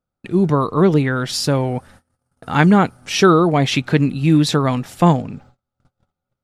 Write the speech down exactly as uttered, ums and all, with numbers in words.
Uber earlier, so I'm not sure why she couldn't use her own phone.